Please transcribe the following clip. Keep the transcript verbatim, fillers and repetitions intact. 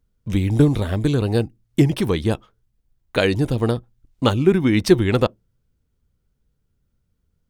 വീണ്ടും റാമ്പിൽ ഇറങ്ങാൻ എനിക്ക് വയ്യ. കഴിഞ്ഞ തവണ നല്ലൊരു വീഴ്ച വീണതാ.